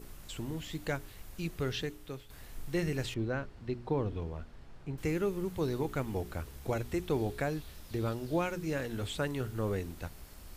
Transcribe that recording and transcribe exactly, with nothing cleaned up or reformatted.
su música y proyectos desde la ciudad de Córdoba. Integró el grupo de Boca en Boca, cuarteto vocal de vanguardia en los años noventa.